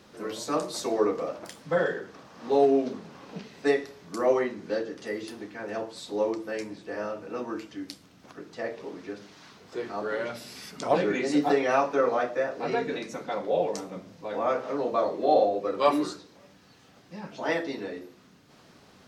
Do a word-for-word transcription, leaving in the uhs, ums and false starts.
There's some sort of a barrier, low, thick, growing vegetation to kind of help slow things down. In other words, to protect what we just thick grass. Is there anything out there like that? I think it needs some kind of wall around them. Like well, I, I don't know about a wall, but at least yeah. planting a